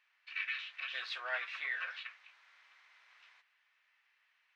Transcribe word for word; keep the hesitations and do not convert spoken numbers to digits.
is right here.